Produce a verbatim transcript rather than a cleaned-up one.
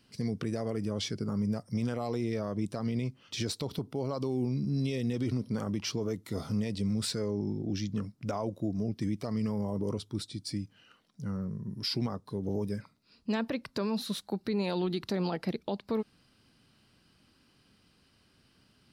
k nemu pridávali ďalšie teda minerály a vitamíny. Čiže z tohto pohľadu nie je nevyhnutné, aby človek hneď musel užiť dávku multivitamínov alebo rozpustiť si šumák vo vode. Napriek tomu sú skupiny ľudí, ktorým lekári odporúčajú